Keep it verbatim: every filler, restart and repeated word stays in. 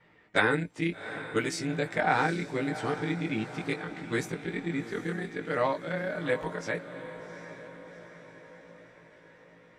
Tanti, quelle sindacali, quelle insomma per i diritti, che anche queste per i diritti ovviamente, però eh, all'epoca sai